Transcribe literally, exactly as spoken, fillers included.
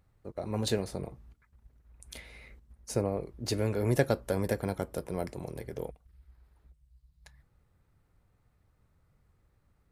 とか、まあもちろんその、その自分が産みたかった、産みたくなかったってのもあると思うんだけど、